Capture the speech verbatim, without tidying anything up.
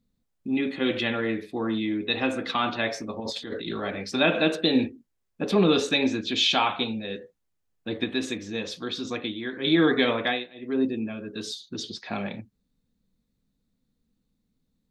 new code generated for you that has the context of the whole script that you're writing. So that that's been that's one of those things that's just shocking that like that this exists versus like a year a year ago. Like I, I really didn't know that this this was coming.